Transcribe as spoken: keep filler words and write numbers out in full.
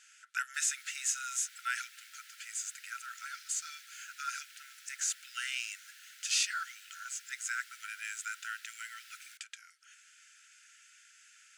they're missing pieces, and I helped them put the pieces together. I also uh, helped them explain to shareholders exactly what it is that they're doing or looking to do.